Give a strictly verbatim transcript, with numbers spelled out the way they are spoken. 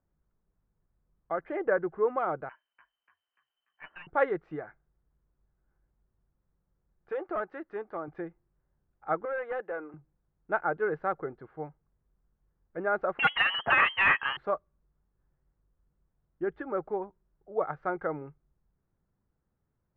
Ɔtwe dadu kurom a ɔda. Mpa yɛ tia. Tintɔnte tintɔnte. Agoro yɛ da no na ade resa akwantufo. Anyansafo so yɛtu mako wɔ asanka mu.